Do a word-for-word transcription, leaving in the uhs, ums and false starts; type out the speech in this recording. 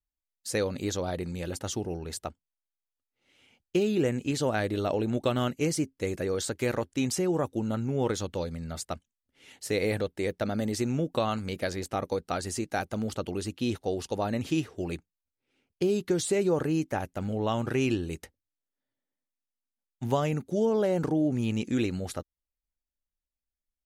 Se on isoäidin mielestä surullista. Eilen isoäidillä oli mukanaan esitteitä, joissa kerrottiin seurakunnan nuorisotoiminnasta. Se ehdotti, että mä menisin mukaan, mikä siis tarkoittaisi sitä, että musta tulisi kiihkouskovainen hihhuli. Eikö se jo riitä, että mulla on rillit? Vain kuolleen ruumiini yli musta.